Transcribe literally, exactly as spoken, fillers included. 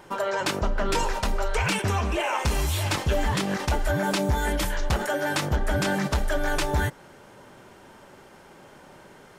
Buckle up, buckle up, buckle up, yeah, yeah. Buckle up, one, buckle up, buckle up, buckle up, one.